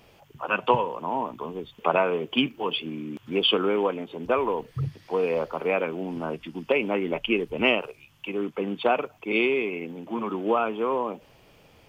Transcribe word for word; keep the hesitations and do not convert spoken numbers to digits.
parar todo, ¿no? Entonces, parar equipos y, y eso luego al encenderlo puede acarrear alguna dificultad y nadie la quiere tener. Quiero pensar que ningún uruguayo